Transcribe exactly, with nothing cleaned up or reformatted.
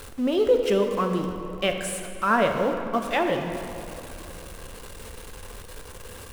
Make a joke on the ex-Isle of Arran.